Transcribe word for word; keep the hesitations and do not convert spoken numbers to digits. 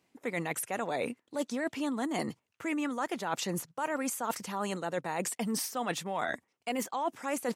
for your next getaway, like European linen, premium luggage options, buttery soft Italian leather bags, and so much more. And is all priced at